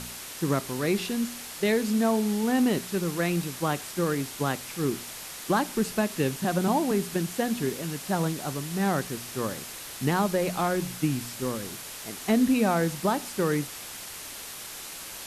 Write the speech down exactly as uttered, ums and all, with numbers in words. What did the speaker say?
To reparations, there's no limit to the range of Black stories, Black truths. Black perspectives haven't always been centered in the telling of America's story. Now they are the story. And N P R's Black Stories